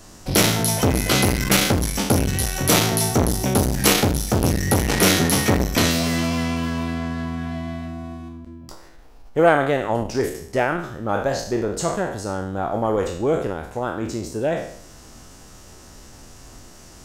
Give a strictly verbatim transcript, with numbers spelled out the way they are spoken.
Here I am again on Drift Dam in my best bib and tucker because I'm uh, on my way to work and I have client meetings today.